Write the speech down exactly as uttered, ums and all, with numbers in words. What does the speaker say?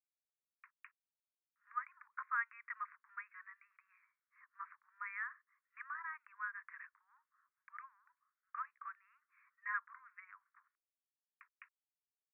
Mwarimũ abangĩte mabuku maigananĩirie. Mabuku maya nĩ ma rangi wa gakarakũ, buruu, ngoikoni na buruu theũku.